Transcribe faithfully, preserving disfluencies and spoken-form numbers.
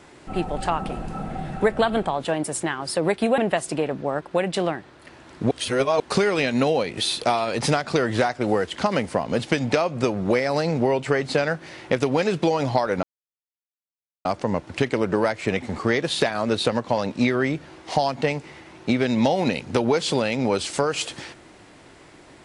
People talking. Rick Leventhal joins us now. So, Rick, you have investigative work. What did you learn? Well, clearly a noise. Uh, it's not clear exactly where it's coming from. It's been dubbed the wailing World Trade Center. If the wind is blowing hard enough from a particular direction, it can create a sound that some are calling eerie, haunting, even moaning. The whistling was first